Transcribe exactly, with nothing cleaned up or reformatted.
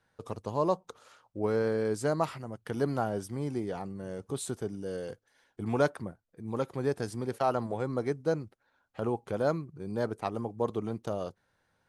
ذكرتها لك. وزي ما احنا ما اتكلمنا يا زميلي عن قصة ال- الملاكمة الملاكمة ديت يا زميلي فعلا مهمة جدا. حلو الكلام، لأنها بتعلمك برضو اللي انت